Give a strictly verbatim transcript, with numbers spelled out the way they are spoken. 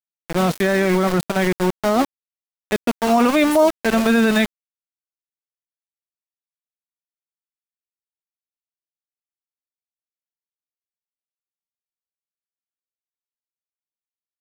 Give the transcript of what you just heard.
No sé si hay alguna persona que le gustaba. Esto es como lo mismo, pero en vez de tener